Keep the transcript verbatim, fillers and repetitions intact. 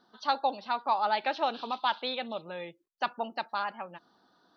ชาวกงชาวเกาะอะไรก็ชวนเขามาปาร์ตี้กันหมดเลยจับปงจับปลาแถวนั้น